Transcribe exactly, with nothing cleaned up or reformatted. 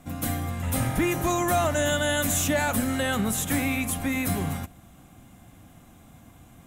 People running and shouting in the streets, people